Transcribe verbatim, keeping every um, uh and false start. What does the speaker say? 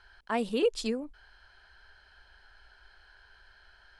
I hate you.